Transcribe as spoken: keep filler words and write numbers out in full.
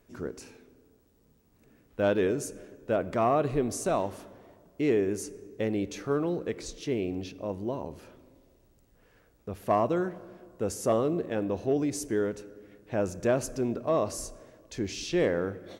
secret. That is, that God himself is an eternal exchange of love. The Father, the Son, and the Holy Spirit has destined us to share